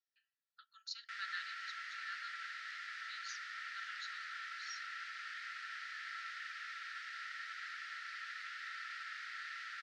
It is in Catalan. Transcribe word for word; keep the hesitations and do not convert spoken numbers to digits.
El Consell Plenari disposarà del document només per resoldre's.